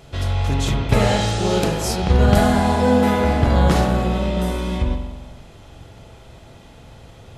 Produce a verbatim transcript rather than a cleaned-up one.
But you get what it's about.